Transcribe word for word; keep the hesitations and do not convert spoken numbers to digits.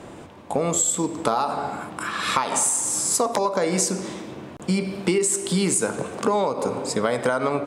consultar raiz. Só coloca isso e pesquisa. Pronto, você vai entrar num